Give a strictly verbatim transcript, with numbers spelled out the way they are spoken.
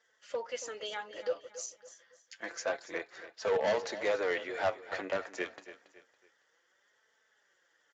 focus on the young adults. Exactly. So altogether you have conducted